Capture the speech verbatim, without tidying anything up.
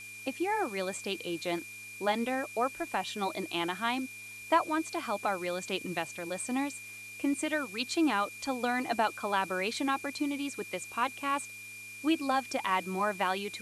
If you're a real estate agent, lender, or professional in Anaheim that wants to help our real estate investor listeners, consider reaching out to learn about collaboration opportunities with this podcast. We'd love to add more value to